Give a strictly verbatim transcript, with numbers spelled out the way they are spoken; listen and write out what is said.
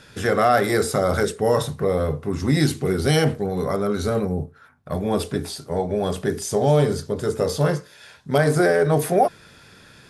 gerar aí essa resposta para o juiz, por exemplo, analisando algumas, peti algumas petições, contestações, mas é, no fundo.